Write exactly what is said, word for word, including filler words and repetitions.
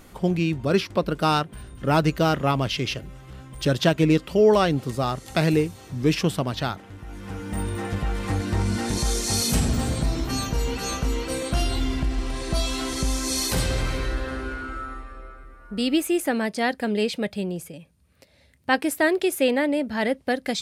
होंगी वरिष्ठ पत्रकार राधिका रामाशेषन। चर्चा के लिए थोड़ा इंतजार, पहले विश्व समाचार। बीबीसी समाचार कमलेश मठेनी से। पाकिस्तान की सेना ने भारत पर